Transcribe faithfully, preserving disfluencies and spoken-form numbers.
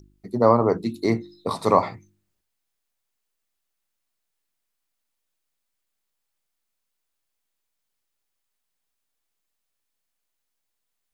كده وانا بديك ايه اقتراحي.